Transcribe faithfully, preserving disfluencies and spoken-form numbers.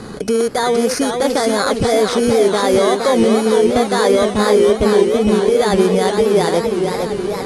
ဒီတာဝန်ရှိတက်ဆိုင်ရာအဖွဲ့အစည်းတွေကရောကုမ္ပဏီတွေကရောဘာလို့ဒီလိုပြည်နေတာတွေများတွေ့ရတယ်